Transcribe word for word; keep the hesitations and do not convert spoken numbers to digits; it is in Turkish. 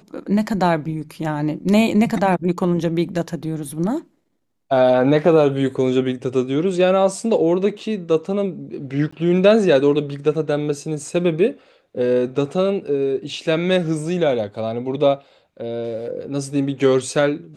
Ne kadar büyük yani? Ne ne kadar büyük olunca big data diyoruz buna? Ee, ne kadar büyük olunca Big Data diyoruz? Yani aslında oradaki datanın büyüklüğünden ziyade orada Big Data denmesinin sebebi e, datanın e, işlenme hızıyla alakalı. Hani burada e, nasıl diyeyim bir görsel